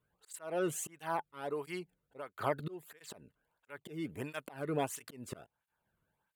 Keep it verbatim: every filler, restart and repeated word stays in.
सरल सिधा आरोही र घट्दो फेसन र केही भिन्नताहरूमा सिकिन्छ।